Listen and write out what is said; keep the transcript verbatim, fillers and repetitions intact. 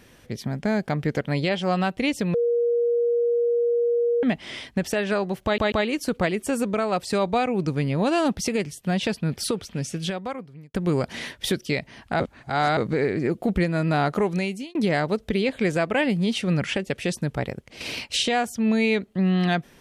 Видимо, да, компьютерная. Я жила на третьем. Написали жалобу в полицию, полиция забрала все оборудование. Вот оно, посягательство на частную собственность. Это же оборудование-то было все-таки а, а, куплено на кровные деньги, а вот приехали, забрали, нечего нарушать общественный порядок. Сейчас мы